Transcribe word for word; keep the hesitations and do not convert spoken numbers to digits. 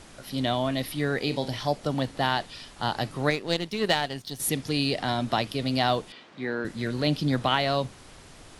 you know, and if you're able to help them with that, uh, a great way to do that is just simply um, by giving out your, your link in your bio.